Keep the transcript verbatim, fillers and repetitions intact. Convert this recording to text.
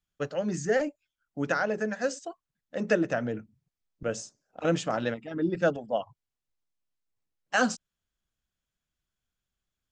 بتعوم ازاي، وتعالى تاني حصه انت اللي تعمله. بس انا مش معلمك، اعمل لي فيها ضفدعه.